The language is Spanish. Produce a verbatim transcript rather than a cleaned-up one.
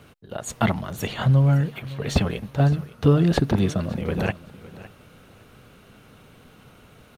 Las armas de Hannover y Frisia Oriental todavía se utilizan a nivel arqueológico.